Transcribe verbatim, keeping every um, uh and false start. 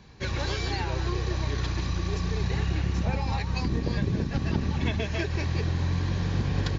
I don't like compliments.